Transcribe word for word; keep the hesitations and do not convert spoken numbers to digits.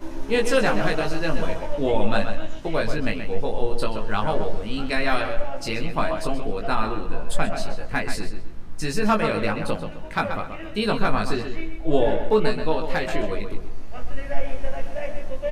因为这两派都是认为我们不管是美国或欧洲，然后我们应该要减缓中国大陆的窜起的态势。只是他们有两种看法，第一种看法是我不能够太去围堵，